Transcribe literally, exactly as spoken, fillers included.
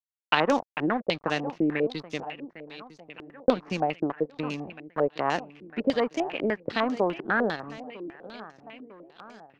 I don't. I don't think that I'm the same age as Jim. I don't see myself as being like that because I think as time goes on,